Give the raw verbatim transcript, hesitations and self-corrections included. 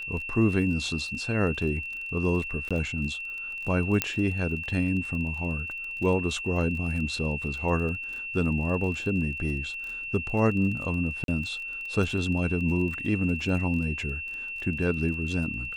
of proving the sincerity of those professions by which he had obtained from a heart, well described by himself as harder than a marble chimney-piece, the pardon of an offense such as might have moved even a gentle nature to deadly resentment.